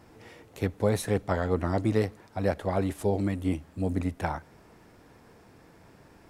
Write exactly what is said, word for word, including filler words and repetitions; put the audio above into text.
che può essere paragonabile alle attuali forme di mobilità.